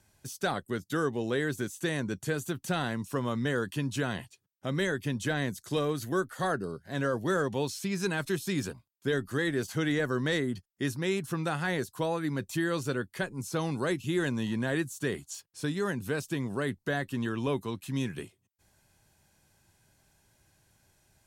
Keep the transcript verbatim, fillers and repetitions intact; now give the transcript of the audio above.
Stocked with durable layers that stand the test of time from American Giant. American Giant's clothes work harder and are wearable season after season. Their greatest hoodie ever made is made from the highest quality materials that are cut and sewn right here in the United States. So you're investing right back in your local community.